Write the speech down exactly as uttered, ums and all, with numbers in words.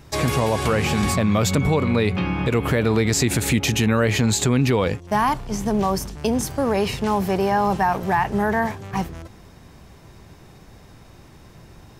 control operations, and most importantly, it'll create a legacy for future generations to enjoy. That is the most inspirational video about rat murder I've